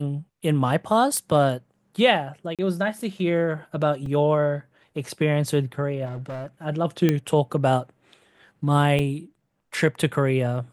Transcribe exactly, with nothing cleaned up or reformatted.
in my past, but yeah, like it was nice to hear about your experience with Korea, but I'd love to talk about my trip to Korea